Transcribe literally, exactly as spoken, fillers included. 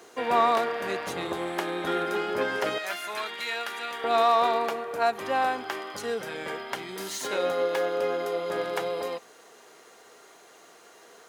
want me to, and forgive the wrong I've done to hurt you so.